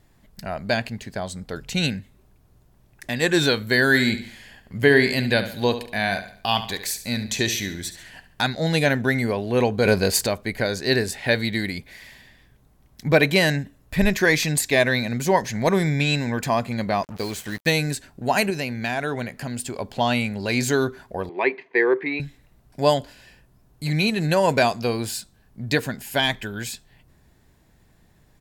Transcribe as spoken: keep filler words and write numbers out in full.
uh, back in two thousand thirteen. And it is a very, very in-depth look at optics in tissues. I'm only going to bring you a little bit of this stuff because it is heavy duty. But again, penetration, scattering, and absorption. What do we mean when we're talking about those three things? Why do they matter when it comes to applying laser or light therapy? Well, you need to know about those different factors